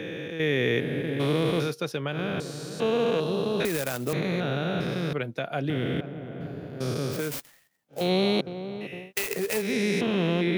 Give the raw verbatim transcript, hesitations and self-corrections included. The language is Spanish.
eh, esta semana liderando frente a Liverpool. Entonces, eh, eh, eh,